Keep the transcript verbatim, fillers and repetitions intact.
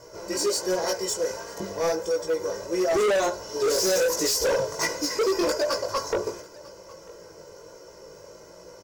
This is the hottest way. One, two, three, go. We are, we are the safety store.